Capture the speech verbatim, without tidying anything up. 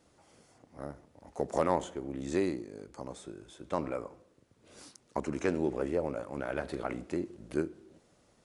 hein, en comprenant ce que vous lisez pendant ce, ce temps de l'Avent. En tous les cas, nous, au Bréviaire, on a, on a l'intégralité de